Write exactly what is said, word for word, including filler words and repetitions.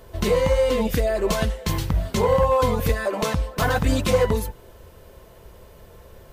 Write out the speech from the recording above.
Yeah, inferno, mano. Oh, inferno, mano. Mana pique bus.